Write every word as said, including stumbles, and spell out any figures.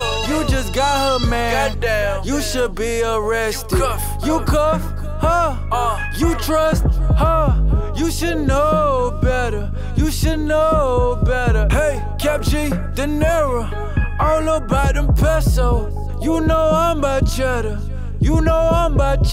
You just got her, man. Goddamn. You should be arrested. Cuff. You cuff her. Uh. You trust her. You should know better. You should know better. Hey, Cap G, De Niro, all about them pesos. You know I'm about cheddar. You know I'm about cheddar.